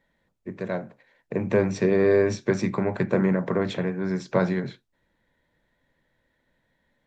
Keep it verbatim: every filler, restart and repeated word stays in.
literal. Entonces, pues sí, como que también aprovechar esos espacios.